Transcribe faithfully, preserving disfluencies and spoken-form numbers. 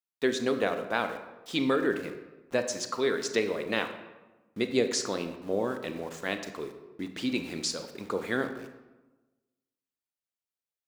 There's no doubt about it. He murdered him. That's as clear as daylight now. Mitya exclaimed more and more frantically, repeating himself incoherently.